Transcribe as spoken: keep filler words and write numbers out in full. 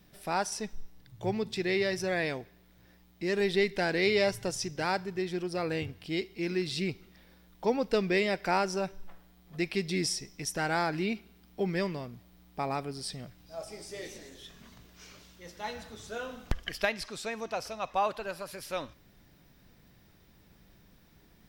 face, como tirei a Israel, e rejeitarei esta cidade de Jerusalém, que elegi, como também a casa de que disse, estará ali o meu nome. Palavras do Senhor. Assim seja. Está em discussão, está em discussão e votação a pauta dessa sessão.